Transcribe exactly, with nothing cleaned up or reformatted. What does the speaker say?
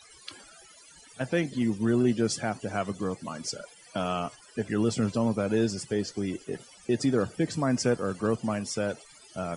I think you really just have to have a growth mindset. Uh, if your listeners don't know what that is, it's basically it, it's either a fixed mindset or a growth mindset. Uh,